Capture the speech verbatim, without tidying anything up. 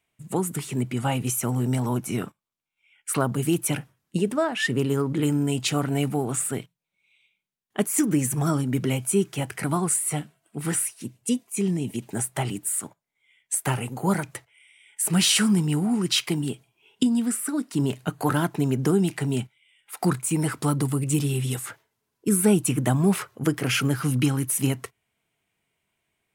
в воздухе напевая веселую мелодию. Слабый ветер едва шевелил длинные черные волосы. Отсюда из малой библиотеки открывался восхитительный вид на столицу. Старый город с мощенными улочками и невысокими аккуратными домиками в куртинах плодовых деревьев. Из-за этих домов, выкрашенных в белый цвет,